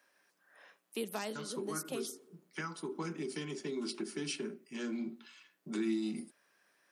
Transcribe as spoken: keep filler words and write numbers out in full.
The advisors counsel, in this case... Was, counsel, what, if anything, was deficient in the